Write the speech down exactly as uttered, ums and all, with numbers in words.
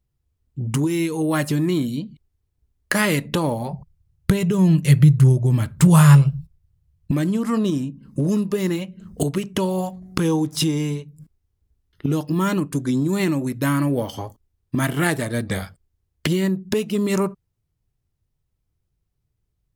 Dwe owacho ni ka ito pe dong ebidwogo matwal ma nyuto ni wun bene obito pe oce. Lok man otugi nyweno wi dano woko marac adada pien pe gimito